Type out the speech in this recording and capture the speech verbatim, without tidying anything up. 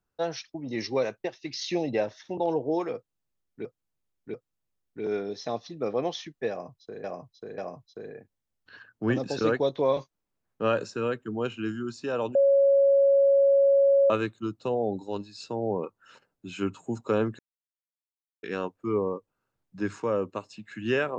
je trouve, il est joué à la perfection, il est à fond dans le rôle. Le, le, le, c'est un film vraiment super. Hein. C'est, c'est, c'est... Oui, t'en as pensé quoi, que... toi? Ouais, c'est vrai que moi, je l'ai vu aussi. Alors, du... avec le temps, en grandissant, euh, je trouve quand même que est un peu, euh, des fois, particulière.